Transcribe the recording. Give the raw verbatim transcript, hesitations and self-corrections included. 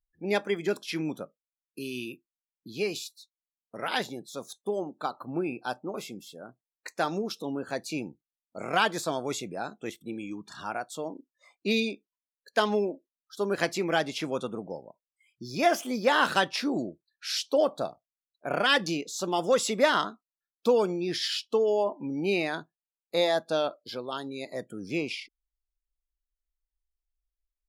меня приведет к чему-то. И есть разница в том, как мы относимся к тому, что мы хотим ради самого себя, то есть пнимиют харацон, и к тому, что мы хотим ради чего-то другого. Если я хочу что-то ради самого себя, то ничто мне это желание, эту вещь